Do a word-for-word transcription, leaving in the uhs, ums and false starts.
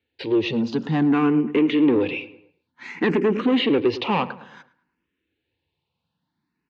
Solutions depend on ingenuity. At the conclusion of his talk,